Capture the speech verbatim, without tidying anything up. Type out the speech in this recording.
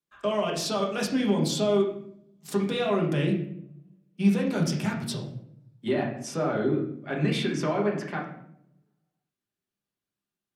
All right, so let's move on. So from B R and B, you then go to Capital. Yeah, so initially, so I went to Capital.